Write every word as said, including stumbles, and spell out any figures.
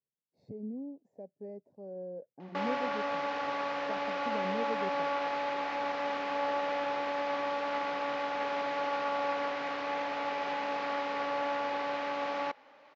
Chez nous, ça peut être, heu, un mauvais départ. Faire partie d'un mauvais départ.